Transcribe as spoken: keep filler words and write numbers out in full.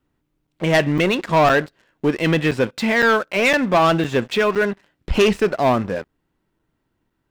It had many cards with images of terror and bondage of children pasted on them.